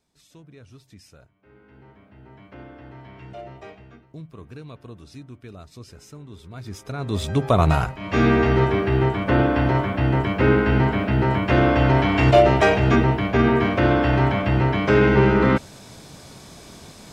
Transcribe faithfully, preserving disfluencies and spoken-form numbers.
sobre a justiça. Um programa produzido pela Associação dos Magistrados do Paraná.